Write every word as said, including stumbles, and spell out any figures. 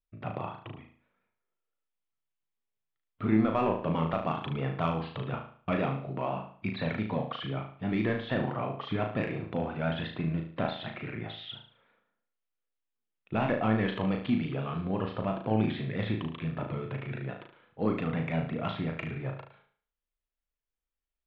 tapahtui. Pyrimme valottamaan tapahtumien taustoja, ajankuvaa, itse rikoksia ja niiden seurauksia perinpohjaisesti nyt tässä kirjassa. Lähdeaineistomme kivijalan muodostavat poliisin esitutkintapöytäkirjat, oikeudenkäyntiasiakirjat,